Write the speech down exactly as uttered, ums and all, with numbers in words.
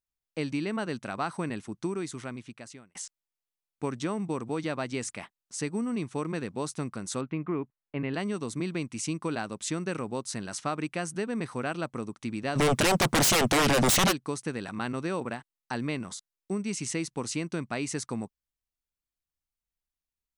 El dilema del trabajo en el futuro y sus ramificaciones. Por John Borbolla Vallesca. Según un informe de Boston Consulting Group, en el año dos mil veinticinco la adopción de robots en las fábricas debe mejorar la productividad de un treinta por ciento y reducir el coste de la mano de obra, al menos un dieciséis por ciento en países como